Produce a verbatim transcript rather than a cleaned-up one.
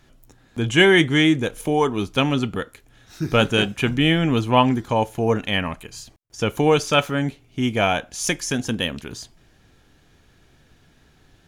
The jury agreed that Ford was dumb as a brick, but the Tribune was wrong to call Ford an anarchist. So for his suffering, he got six cents in damages.